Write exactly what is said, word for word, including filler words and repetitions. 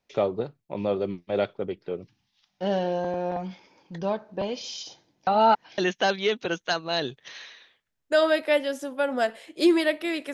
kaldı? Onları da merakla bekliyorum. Ee, dört beş. Ah, está bien, pero está mal. No, me cayó súper mal. Y mira que vi que